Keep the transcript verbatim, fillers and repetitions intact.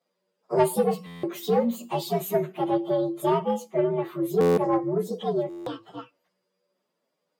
Les seves produccions, això, són caracteritzades per una fusió de la música i el teatre.